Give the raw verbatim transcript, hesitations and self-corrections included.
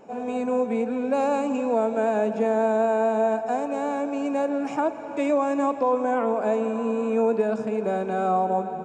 نؤمن بالله وما جاءنا من الحق ونطمع أن يدخلنا رب